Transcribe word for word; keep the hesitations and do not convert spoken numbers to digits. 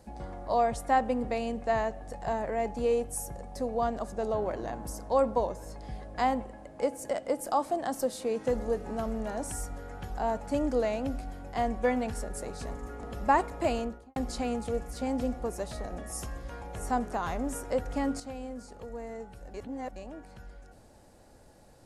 or stabbing pain that uh, radiates to one of the lower limbs, or both. And it's, it's often associated with numbness, uh, tingling, and burning sensation. Back pain can change with changing positions. Sometimes it can change with nipping,